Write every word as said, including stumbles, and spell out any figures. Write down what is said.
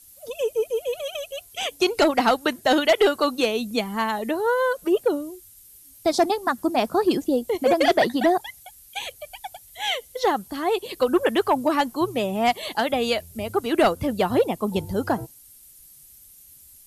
Chính câu Đạo Minh Tự đã đưa con về nhà đó, biết không? Tại sao nét mặt của mẹ khó hiểu vậy? Mẹ đang nghĩ bậy gì đó? Ràm Thái, con đúng là đứa con ngoan của mẹ. Ở đây mẹ có biểu đồ theo dõi nè, con nhìn thử coi.